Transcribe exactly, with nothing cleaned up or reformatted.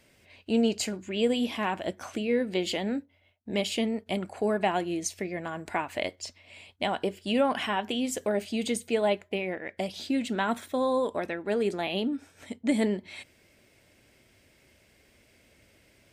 You need to really have a clear vision, mission, and core values for your nonprofit. Now, if you don't have these, or if you just feel like they're a huge mouthful or they're really lame, then